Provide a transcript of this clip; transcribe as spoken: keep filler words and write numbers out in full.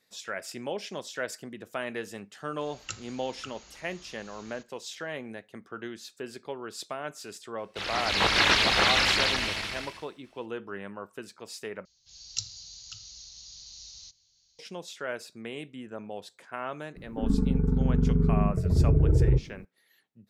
stress. Emotional stress can be defined as internal emotional tension or mental strain that can produce physical responses throughout the body, offsetting the chemical equilibrium or physical state of. Emotional stress may be the most common and most influential cause of subluxation